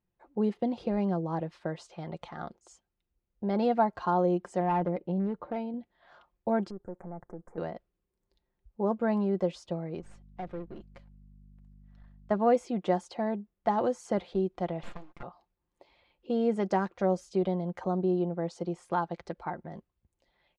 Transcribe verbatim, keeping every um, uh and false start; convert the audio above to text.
We've been hearing a lot of firsthand accounts. Many of our colleagues are either in Ukraine or deeply connected to it. We'll bring you their stories every week. The voice you just heard, that was Serhiy Tereshchenko. He's a doctoral student in Columbia University's Slavic department.